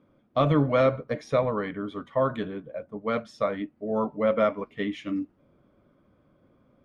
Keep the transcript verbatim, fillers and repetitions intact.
Other web accelerators are targeted at the web site or web application.